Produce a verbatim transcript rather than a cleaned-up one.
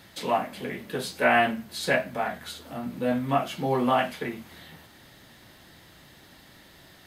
likely to stand setbacks, and they're much more likely